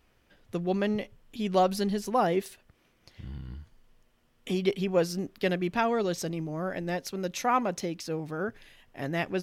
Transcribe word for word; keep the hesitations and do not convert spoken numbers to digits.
the woman he loves in his life, mm. he he wasn't going to be powerless anymore. And that's when the trauma takes over. And that was